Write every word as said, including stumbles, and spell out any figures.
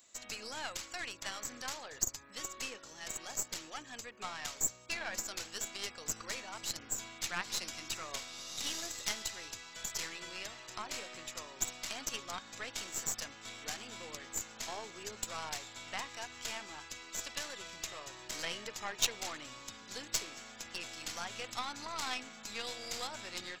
Below thirty thousand dollars. This vehicle has less than one hundred miles. Here are some of this vehicle's great options: traction control, keyless entry, steering wheel audio controls, anti-lock braking system, running boards, all-wheel drive, backup camera, stability control, lane departure warning, Bluetooth. If you like it online, you'll love it in your